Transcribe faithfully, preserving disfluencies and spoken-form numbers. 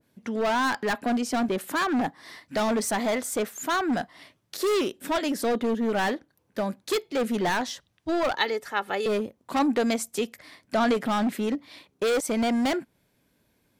Toi, la condition des femmes dans le Sahel, c'est femmes qui font l'exode rural, donc quittent les villages pour aller travailler comme domestiques dans les grandes villes. Et ce n'est même